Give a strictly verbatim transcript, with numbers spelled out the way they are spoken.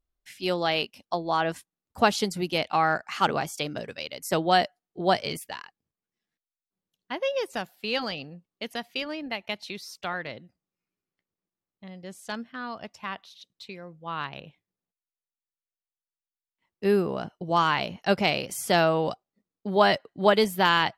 feel like a lot of questions we get are, how do I stay motivated? So what what is that? I think it's a feeling. It's a feeling that gets you started. And it is somehow attached to your why. Ooh, why? Okay, so what what is that